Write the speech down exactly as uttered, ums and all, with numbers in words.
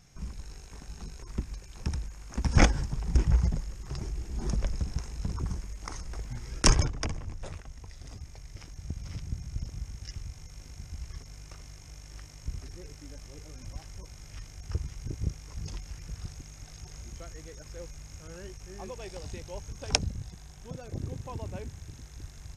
I'm not going to go to take off. Go down, go further down.